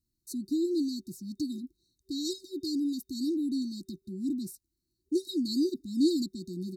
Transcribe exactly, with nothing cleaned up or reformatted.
സുഖവുമില്ലാത്ത സീറ്റുകളും കാൽ നീട്ടാനുള്ള സ്ഥലം കൂടിയില്ലാത്ത ടൂർ ബസ്. നിങ്ങൾ നല്ല പണിയാണിപ്പോ തന്നത്.